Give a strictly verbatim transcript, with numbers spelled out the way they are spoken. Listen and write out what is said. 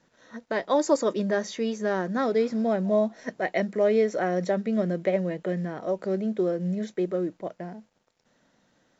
like all sorts of industries lah nowadays more and more like employers are jumping on the bandwagon lah according to a newspaper report lah